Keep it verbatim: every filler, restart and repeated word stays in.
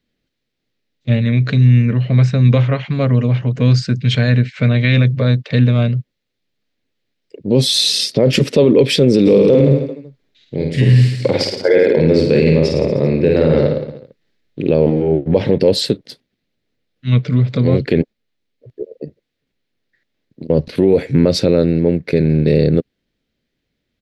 يعني ممكن نروحوا مثلا بحر أحمر ولا بحر متوسط، مش عارف، فأنا جاي لك بقى تحل معانا. بص تعال نشوف طب الاوبشنز اللي قدامنا ونشوف احسن حاجه تبقى مناسبه ايه. مثلا عندنا لو بحر متوسط مطروح طبعا. ممكن مطروح مثلا، ممكن